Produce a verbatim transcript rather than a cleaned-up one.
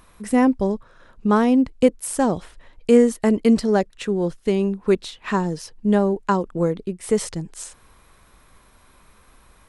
Example, mind itself is an intellectual thing which has no outward existence.